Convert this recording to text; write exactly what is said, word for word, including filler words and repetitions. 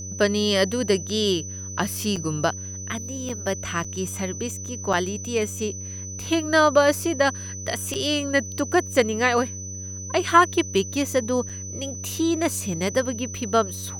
Company ꯑꯗꯨꯗꯒꯤ ꯑꯁꯤꯒꯨꯝꯕ ꯑꯅꯦꯝꯕ ꯊꯥꯛꯀꯤ ꯁꯔꯕꯤꯁꯀꯤ ꯀ꯭ꯋꯥꯂꯤꯇꯤ ꯑꯁꯤ ꯊꯦꯡꯅꯕ ꯑꯁꯤꯗ ꯇꯁꯦꯡꯅ ꯇꯨꯀꯠꯆꯅꯤꯡꯉꯥꯏ ꯑꯣꯏ ꯫ ꯑꯩꯍꯥꯛꯀꯤ ꯄꯦꯀꯦꯖ ꯑꯗꯨ ꯅꯤꯡꯊꯤꯅ ꯁꯦꯟꯅꯗꯕꯒꯤ ꯐꯤꯚꯝ